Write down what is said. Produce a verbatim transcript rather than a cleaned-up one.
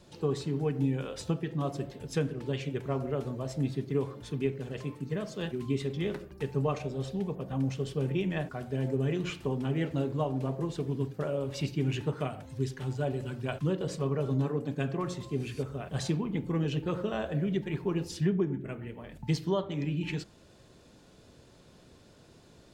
Что сегодня сто пятнадцать центров защиты прав граждан в восьмидесяти трёх субъектах Российской Федерации, десять лет. Это ваша заслуга, потому что в свое время, когда я говорил, что, наверное, главные вопросы будут в системе ЖКХ, вы сказали тогда, но это своеобразный народный контроль системы ЖКХ. А сегодня, кроме ЖКХ, люди приходят с любыми проблемами. Бесплатный юридический